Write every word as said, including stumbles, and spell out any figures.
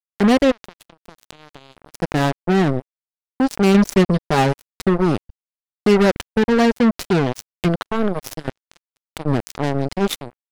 Another about Ram, whose name signifies to weep. He wept fertilizing tears in Cornwall in this lamentation.